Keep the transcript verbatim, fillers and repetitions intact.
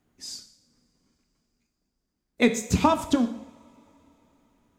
It's tough to